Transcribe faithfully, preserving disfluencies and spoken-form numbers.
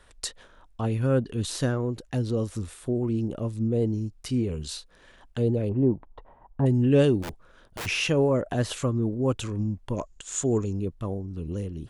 I heard a sound as of the falling of many tears, and I looked, and lo, a shower as from a watering pot falling upon the lily.